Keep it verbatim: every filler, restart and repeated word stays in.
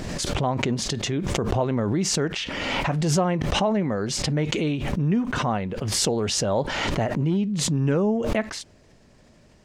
Planck Institute for Polymer Research have designed polymers to make a new kind of solar cell that needs no extra